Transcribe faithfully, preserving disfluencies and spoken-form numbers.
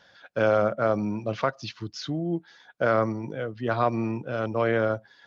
Äh, ähm, man fragt sich, wozu? Ähm, wir haben äh, neue